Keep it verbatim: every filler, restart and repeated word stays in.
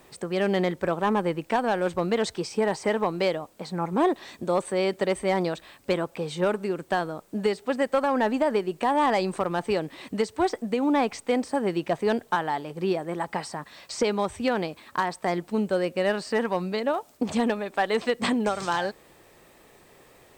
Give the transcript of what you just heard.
Estuvieron en el programa dedicado a los bomberos Quisiera ser bombero. Es normal, doce, trece años, pero que Jordi Hurtado, después de toda una vida dedicada a la información, después de una extensa dedicación a la alegría de la casa, se emocione hasta el punto de querer ser bombero, ya no me parece tan normal.